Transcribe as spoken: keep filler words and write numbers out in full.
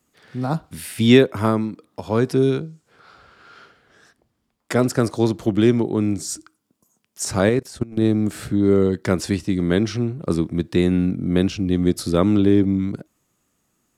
Na? Wir haben heute ganz, ganz große Probleme, uns Zeit zu nehmen für ganz wichtige Menschen, also mit den Menschen, denen wir zusammenleben,